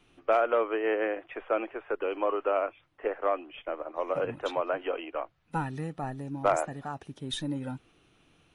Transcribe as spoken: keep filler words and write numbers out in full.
به علاوه کسانی که صدای ما رو در تهران میشنون، حالا احتمالاً یا ایران. بله بله، ما بله. از طریق اپلیکیشن ایران.